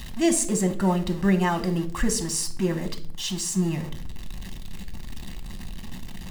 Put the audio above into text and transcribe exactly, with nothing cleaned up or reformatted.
"This isn't going to bring out any Christmas spirit," she sneered.